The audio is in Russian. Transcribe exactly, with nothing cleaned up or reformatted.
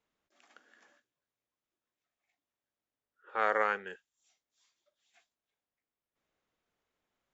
араме